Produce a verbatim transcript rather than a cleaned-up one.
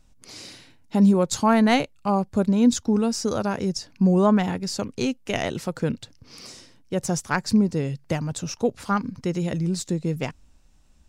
Han hiver trøjen af, og på den ene skulder sidder der et modermærke, som ikke er alt for kønt. Jeg tager straks mit øh, dermatoskop frem. Det er det her lille stykke værk.